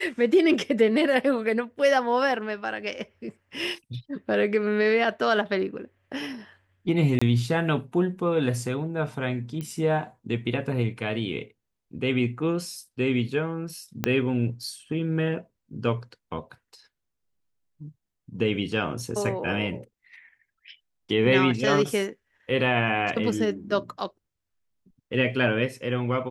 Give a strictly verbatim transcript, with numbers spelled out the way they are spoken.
Me tienen que tener algo que no pueda moverme para que, para que me vea todas las películas. ¿Quién es el villano pulpo de la segunda franquicia de Piratas del Caribe? David Coase, Davy Jones, Devon Swimmer, Doc Ock. Davy Jones, exactamente. Oh. Que Davy no, Jones dije, era. Yo puse el, Doc Ock. Era, claro, ¿ves? Era un guapo